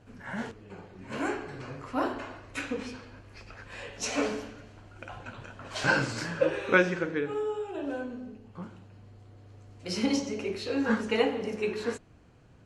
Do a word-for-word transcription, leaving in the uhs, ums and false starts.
Hein? Hein? Quoi? Vas-y, refais-le. Oh là là. Quoi? J'ai dit quelque chose, parce qu'elle a dit quelque chose.